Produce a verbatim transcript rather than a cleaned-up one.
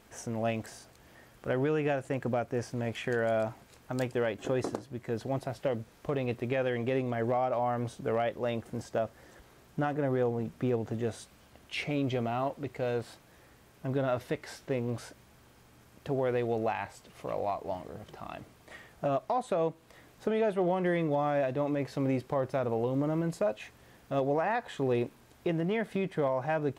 and lengths. But I really got to think about this and make sure uh, I make the right choices, because once I start putting it together and getting my rod arms the right length and stuff, I'm not going to really be able to just change them out, because I'm going to affix things to where they will last for a lot longer of time. Uh, also, some of you guys were wondering why I don't make some of these parts out of aluminum and such. Uh, well, actually, in the near future, I'll have the